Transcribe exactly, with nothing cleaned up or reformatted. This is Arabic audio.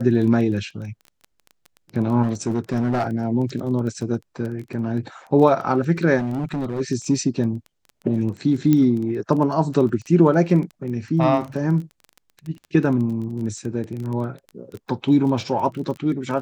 عادل الميلة شوية. كان أنور السادات يعني، لا أنا ممكن أنور السادات كان عادل. هو على فكرة يعني ممكن الرئيس السيسي كان يعني في في طبعا أفضل بكتير، ولكن يعني في اه فاهم في كده من من السادات يعني، هو التطوير ومشروعات وتطوير مش عارف